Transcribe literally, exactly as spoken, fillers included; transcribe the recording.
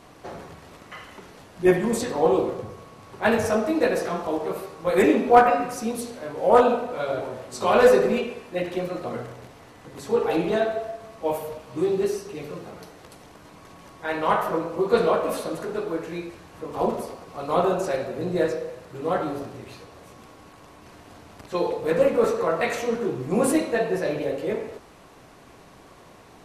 We have used it all over. And it's something that has come out of, very important, it seems, all uh, scholars agree that it came from Tamil. This whole idea of doing this came from Tamil. And not from, because a lot of Sanskrita poetry from out on northern side, the Vindhyas, do not use the diction. So whether it was contextual to music that this idea came,